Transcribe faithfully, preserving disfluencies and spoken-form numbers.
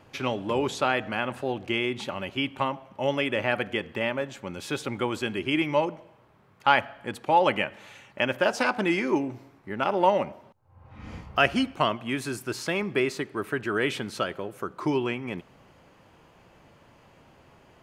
Low side manifold gauge on a heat pump only to have it get damaged when the system goes into heating mode? Hi, it's Paul again. And if that's happened to you, you're not alone. A heat pump uses the same basic refrigeration cycle for cooling and